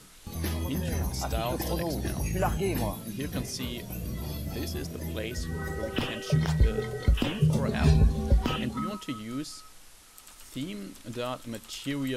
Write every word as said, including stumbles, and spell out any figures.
Style selects now. You can see this is the place where we can choose the theme for our app, and we want to use theme.material